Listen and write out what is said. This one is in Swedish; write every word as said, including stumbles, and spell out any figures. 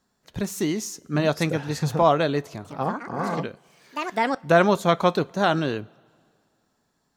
Precis, men jag tänker att vi ska spara det lite kanske. Ja, ja. Ska du? Däremot, däremot så har jag kollat upp det här nu.